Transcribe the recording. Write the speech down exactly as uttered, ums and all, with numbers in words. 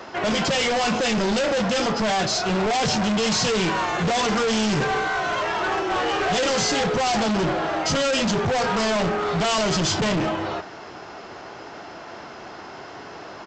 Let me tell you one thing, the liberal Democrats in Washington, D C don't agree either. They don't see a problem with trillions of pork barrel dollars of spending.